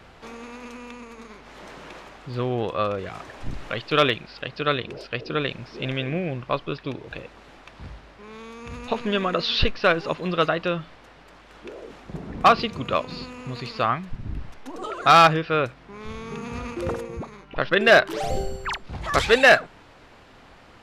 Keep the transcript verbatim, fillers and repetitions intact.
So, äh, ja. Rechts oder links? Rechts oder links? Rechts oder links? Enemy Moon, raus bist du, okay. Hoffen wir mal, das Schicksal ist auf unserer Seite. Ah, es sieht gut aus, muss ich sagen. Ah, Hilfe! Verschwinde! Verschwinde!